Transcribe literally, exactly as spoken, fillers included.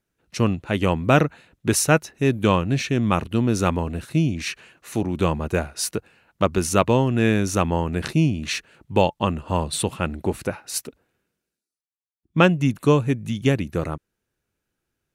چون پیامبر به سطح دانش مردم زمان خیش فرود آمده است و به زبان زمان خیش با آنها سخن گفته است. من دیدگاه دیگری دارم.